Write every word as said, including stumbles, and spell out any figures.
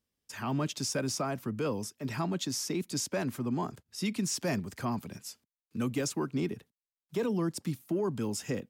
how much to set aside for bills, and how much is safe to spend for the month, so you can spend with confidence. No guesswork needed. Get alerts before bills hit